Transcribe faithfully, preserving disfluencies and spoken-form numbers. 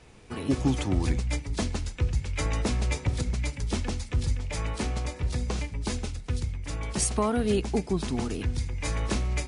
u kulturi. Sporovi u kulturi.